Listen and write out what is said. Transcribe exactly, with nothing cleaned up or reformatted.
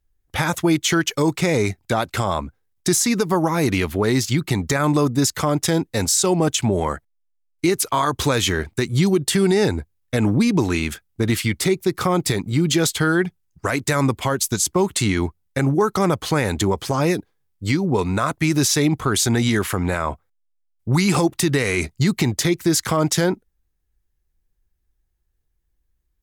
pathway church o k dot com to see the variety of ways you can download this content and so much more. It's our pleasure that you would tune in, and we believe that if you take the content you just heard, write down the parts that spoke to you, and work on a plan to apply it, you will not be the same person a year from now. We hope today you can take this content